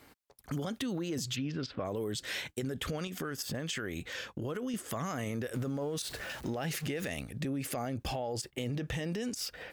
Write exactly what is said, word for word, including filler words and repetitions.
What do we as Jesus followers in the twenty-first century, what do we find the most life-giving? Do we find Paul's independence